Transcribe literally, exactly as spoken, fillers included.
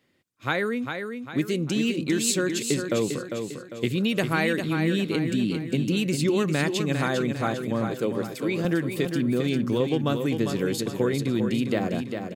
Hiring? Hiring? With Indeed, Indeed your search, your search is, over. is over. If you need to if hire, you need, to hire, you need Indeed. Indeed. Indeed is your Indeed matching and hiring platform with over three hundred fifty million global monthly visitors, according to Indeed data.